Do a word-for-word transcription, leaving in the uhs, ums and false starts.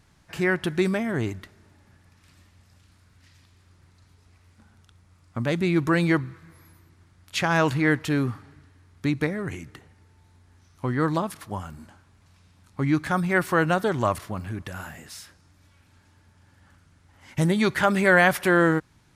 here to be married. Or maybe you bring your child here to be buried, or your loved one, or you come here for another loved one who dies. And then you come here after